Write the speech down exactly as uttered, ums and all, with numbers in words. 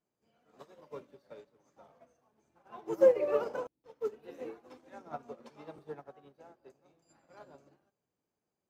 Kaya nga, hindi naman sila nakatingin sa atin. Wala lang.